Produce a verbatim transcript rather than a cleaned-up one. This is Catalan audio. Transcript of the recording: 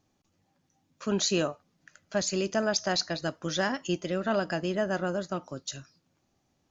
Funció: faciliten les tasques de posar i treure la cadira de rodes del cotxe.